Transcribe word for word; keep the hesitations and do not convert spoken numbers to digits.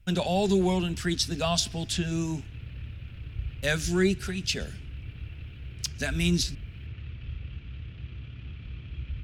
into all the world and preach the gospel to every creature. That means